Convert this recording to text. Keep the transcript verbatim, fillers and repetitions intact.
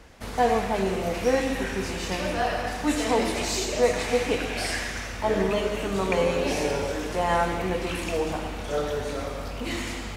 That'll you in a vertical position, which helps to stretch the hips and lengthen the legs down in the deep water.